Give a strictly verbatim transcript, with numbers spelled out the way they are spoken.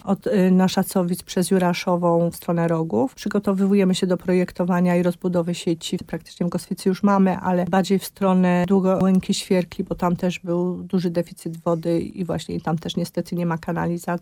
od Naszacowic przez Juraszową w stronę Rogów. Przygotowujemy się do projektowania i rozbudowy sieci. Praktycznie w Goswicy już mamy, ale bardziej w stronę Długołęki Świerkli, bo tam też był duży deficyt wody i właśnie tam też niestety nie ma kanalizacji.